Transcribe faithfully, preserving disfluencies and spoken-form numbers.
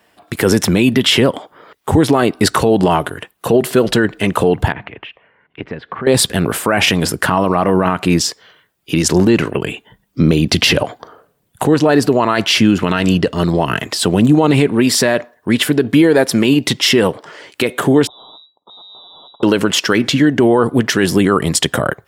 because it's made to chill. Coors Light is cold lagered, cold filtered, and cold packaged. It's as crisp and refreshing as the Colorado Rockies. It is literally made to chill. Coors Light is the one I choose when I need to unwind. So when you want to hit reset, reach for the beer that's made to chill. Get Coors delivered straight to your door with Drizzly or Instacart.